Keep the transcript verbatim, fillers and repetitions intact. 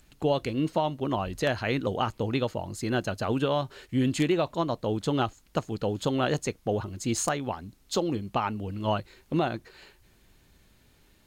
過警方本來即係喺盧押道呢個防線啦，就走咗沿住呢個干諾道中啊、德輔道中啦，一直步行至西環中聯辦門外，咁啊。